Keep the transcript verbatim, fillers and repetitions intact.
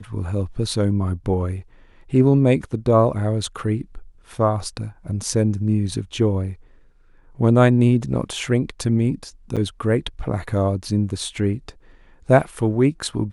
will help us, O my boy. He will make the dull hours creep faster and send news of joy, when I need not shrink to meet those great placards in the street, that for weeks will